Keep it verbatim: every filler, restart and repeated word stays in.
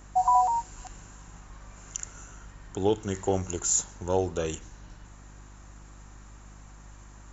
плотный комплекс валдай